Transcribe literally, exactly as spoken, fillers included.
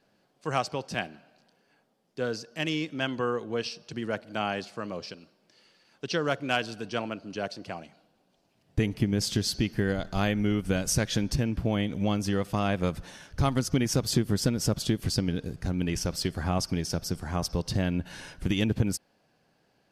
For House Bill ten, does any member wish to be recognized for a motion? The chair recognizes the gentleman from Jackson County. Thank you, Mister Speaker. I move that Section ten point one oh five of Conference Committee Substitute for Senate Substitute for Senate Committee Substitute for House Committee Substitute for House Bill ten for the Independence